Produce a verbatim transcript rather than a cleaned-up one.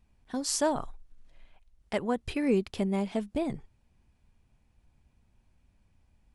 How so? At what period can that have been?